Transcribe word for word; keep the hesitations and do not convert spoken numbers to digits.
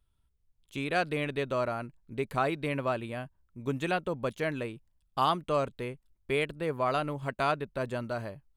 ਚੀਰਾ ਦੇਣ ਦੇ ਦੌਰਾਨ ਦਿਖਾਈ ਦੇਣ ਵਾਲੀਆਂ ਗੁੰਝਲਾਂ ਤੋਂ ਬਚਣ ਲਈ ਆਮ ਤੌਰ 'ਤੇ ਪੇਟ ਦੇ ਵਾਲਾਂ ਨੂੰ ਹਟਾ ਦਿੱਤਾ ਜਾਂਦਾ ਹੈ।